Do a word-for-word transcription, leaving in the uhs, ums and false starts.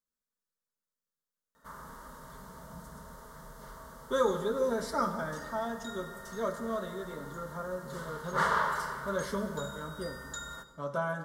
对，我觉得上海它这个比较重要的一个点就是它这个它的它的生活非常便利，然后当然。